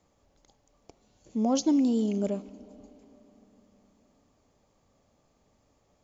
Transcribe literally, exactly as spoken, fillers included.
можно мне игры